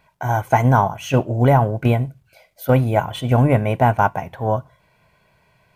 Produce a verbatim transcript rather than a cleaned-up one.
呃烦恼是无量无边，所以啊是永远没办法摆脱